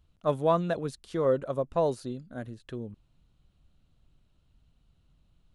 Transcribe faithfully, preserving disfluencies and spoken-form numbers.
of one that was cured of a palsy at his tomb.